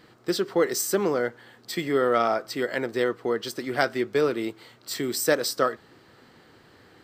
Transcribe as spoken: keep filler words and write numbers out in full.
This report is similar to your uh, to your end of day report, just that you have the ability to set a start.